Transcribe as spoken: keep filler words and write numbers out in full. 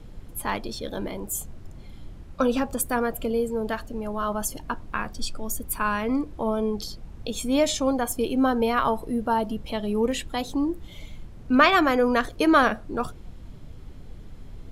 zeitig Irremenz. Und ich habe das damals gelesen und dachte mir, wow, was für abartig große Zahlen. Und ich sehe schon, dass wir immer mehr auch über die Periode sprechen. Meiner Meinung nach immer noch